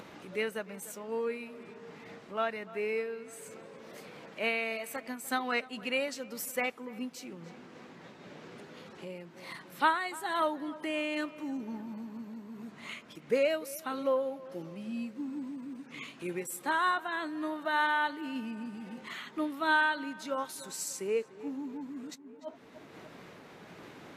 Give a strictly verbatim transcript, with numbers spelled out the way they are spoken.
Que Deus abençoe. Glória a Deus. É, essa canção é Igreja do Século vinte e um. É, faz algum tempo que Deus falou comigo. Eu estava no vale, no vale de ossos secos.